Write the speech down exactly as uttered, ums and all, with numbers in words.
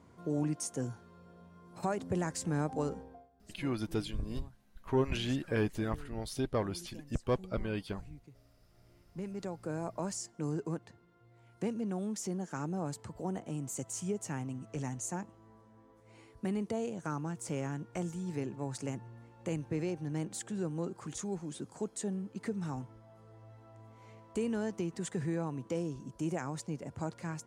roligt sted. Højt belagt smørrebrød. Vécu aux États-Unis, Kwon Ji a été influencé par le style hip-hop américain. Hvem vil dog gøre os noget ondt? Hvem vil nogensinde ramme os på grund af en satiretegning eller en sang? Men en dag rammer terroren alligevel vores land, da en bevæbnet mand skyder mod kulturhuset Krudttønden i København. Det er noget af det, du skal høre om i dag i dette afsnit af podcast